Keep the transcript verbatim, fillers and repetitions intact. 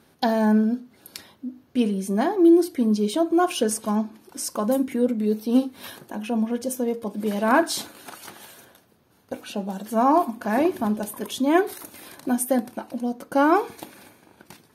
bieliznę minus pięćdziesiąt na wszystko z kodem Pure Beauty. Także możecie sobie podbierać. Proszę bardzo. Ok, fantastycznie. Następna ulotka.